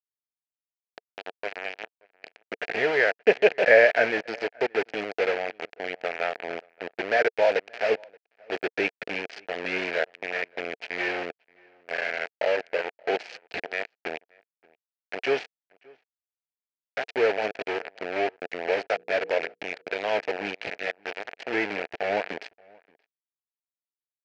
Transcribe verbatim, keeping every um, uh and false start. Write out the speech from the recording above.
Here we are. uh, and there's just a couple of things that I want to point on that one. The metabolic health is a big piece for me that's connecting with you. Uh, also, us connecting. And just, that's where I wanted to, to work with you, was that metabolic piece, but then also reconnecting. It's really important.